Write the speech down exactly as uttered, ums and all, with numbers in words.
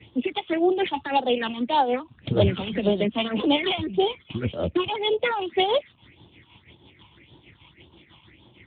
Y siete segundos ya estaba reglamentado, bueno, como se puede pensar en un emergencia, pero entonces